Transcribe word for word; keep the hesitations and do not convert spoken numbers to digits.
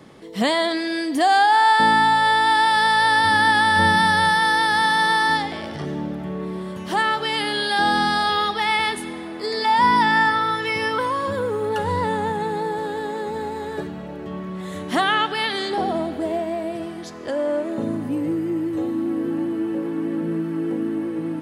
And I, I will always love you. I will always love you.